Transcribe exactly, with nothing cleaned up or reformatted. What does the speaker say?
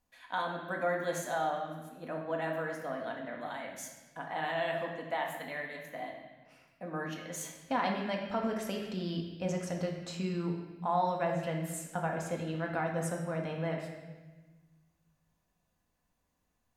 um, regardless of, you know, whatever is going on in their lives. Uh, and I hope that that's the narrative that emerges. Yeah, I mean, like, public safety is extended to all residents of our city, regardless of where they live.